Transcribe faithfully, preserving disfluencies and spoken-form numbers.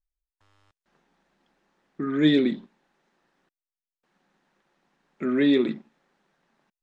really, really.